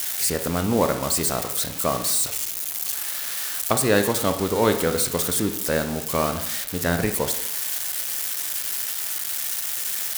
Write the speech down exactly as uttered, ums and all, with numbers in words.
tämän nuoremman sisaruksen kanssa. Asia ei koskaan puitu oikeudessa, koska syyttäjän mukaan mitään rikosta